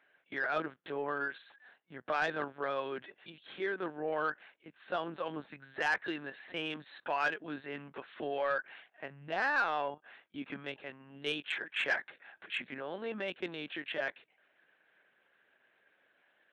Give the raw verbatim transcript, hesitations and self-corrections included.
You're out of doors. You're by the road. You hear the roar. It sounds almost exactly in the same spot it was in before. And now you can make a nature check. But you can only make a nature check